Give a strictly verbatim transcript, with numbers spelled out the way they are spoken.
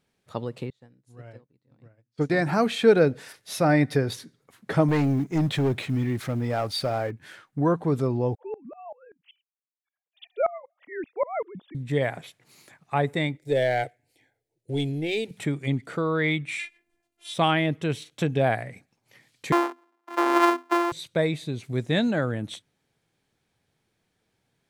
publications right, that they'll be doing. Right. So Dan, how should a scientist coming into a community from the outside work with a local? Suggest. I think that we need to encourage scientists today to spaces within their institution